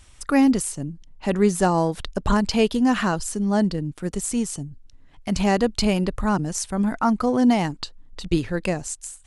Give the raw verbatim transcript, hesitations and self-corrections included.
Grandison had resolved upon taking a house in London for the season, and had obtained a promise from her uncle and aunt to be her guests.